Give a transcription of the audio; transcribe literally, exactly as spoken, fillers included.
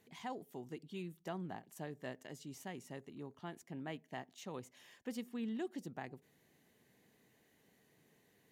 helpful that you've done that so that, as you say, so that your clients can make that choice. But if we look at a bag of